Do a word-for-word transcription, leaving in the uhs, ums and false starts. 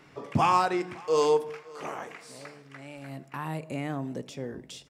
the body of Christ. Amen. I am the church.